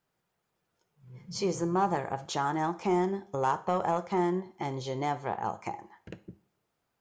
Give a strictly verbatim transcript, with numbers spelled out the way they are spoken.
She is the mother of John Elkann, Lapo Elkann, and Ginevra Elkann.